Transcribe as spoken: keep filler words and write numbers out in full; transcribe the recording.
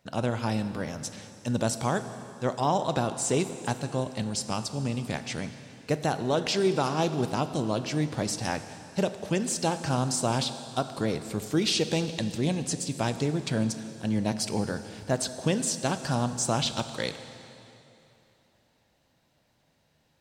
and other high-end brands. And the best part? They're all about safe, ethical, and responsible manufacturing. Get that luxury vibe without the luxury price tag. Hit up quince.com slash upgrade for free shipping and three sixty-five day returns on your next order. That's quince.com slash upgrade.